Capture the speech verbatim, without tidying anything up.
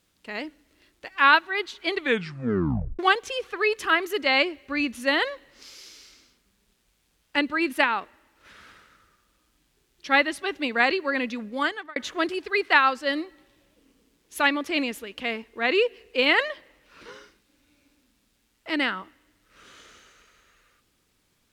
Okay? The average individual twenty-three times a day breathes in and breathes out. Try this with me. Ready? We're going to do one of our twenty-three thousand simultaneously. Okay? Ready? In and out.